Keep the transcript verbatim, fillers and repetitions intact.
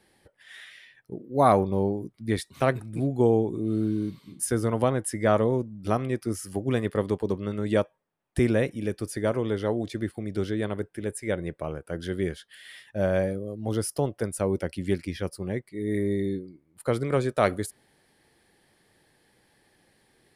Wow, no wiesz, tak długo y, sezonowane cygaro, dla mnie to jest w ogóle nieprawdopodobne. No ja tyle, ile to cygaro leżało u ciebie w pomidorze, ja nawet tyle cygar nie palę, także wiesz, e, może stąd ten cały taki wielki szacunek. Y, w każdym razie tak, wiesz,